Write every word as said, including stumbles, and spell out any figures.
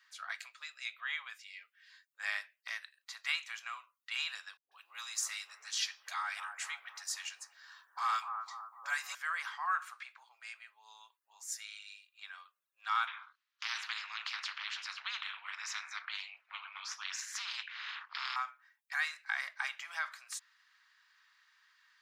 So I completely agree with you that at, to date there's no data that would really say that this should guide our treatment decisions. Um, but I think it's very hard for people who maybe will will see, you know, not as many lung cancer patients as we do, where this ends up being what we mostly see. Um, and I, I, I do have concerns